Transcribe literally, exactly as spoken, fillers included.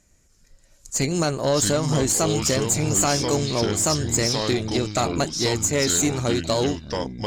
請問我想去深井青山公路深井段要搭乜嘢車先去到？